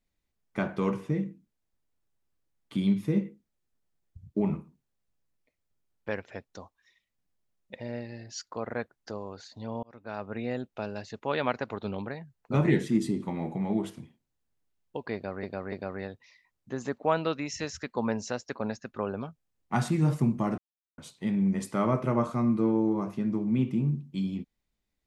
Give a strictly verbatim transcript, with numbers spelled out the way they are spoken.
catorce, quince, uno. Perfecto. Es correcto, señor Gabriel Palacio. ¿Puedo llamarte por tu nombre? Gabriel, sí, sí, como, como guste. Ok, Gabriel, Gabriel, Gabriel. ¿Desde cuándo dices que comenzaste con este problema? Ha sido hace un par de horas. En- estaba trabajando haciendo un meeting y